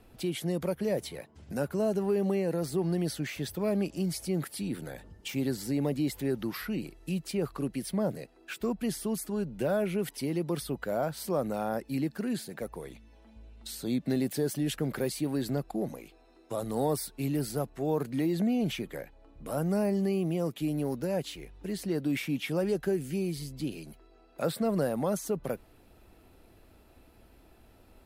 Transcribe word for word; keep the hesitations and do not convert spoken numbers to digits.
Течные проклятия, накладываемые разумными существами инстинктивно, через взаимодействие души и тех крупиц маны, что присутствуют даже в теле барсука, слона или крысы какой. Сыпь на лице слишком красивой знакомой, понос или запор для изменщика, банальные мелкие неудачи, преследующие человека весь день. Основная масса про...